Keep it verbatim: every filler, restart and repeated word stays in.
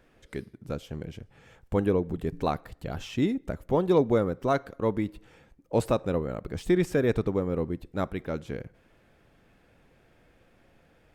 keď začneme, že v pondelok bude tlak ťažší, tak v pondelok budeme tlak robiť, ostatné robíme napríklad štyri série, toto budeme robiť napríklad, že